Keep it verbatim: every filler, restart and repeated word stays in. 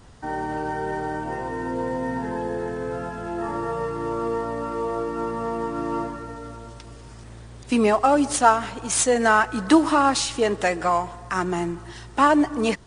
W imię Ojca i Syna i Ducha Świętego. Amen. Pan niech